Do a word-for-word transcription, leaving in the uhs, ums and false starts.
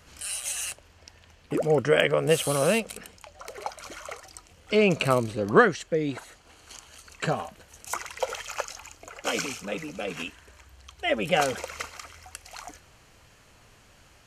Bit more drag on this one, I think. In comes the roast beef carp. Maybe, maybe, maybe. There we go.